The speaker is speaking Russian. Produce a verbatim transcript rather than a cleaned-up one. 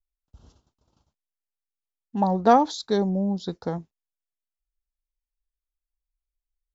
молдавская музыка